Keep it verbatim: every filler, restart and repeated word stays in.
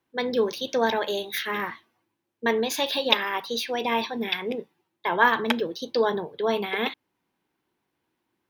มันอยู่ที่ตัวเราเองค่ะ มันไม่ใช่แค่ยาที่ช่วยได้เท่านั้น แต่ว่ามันอยู่ที่ตัวหนูด้วยนะ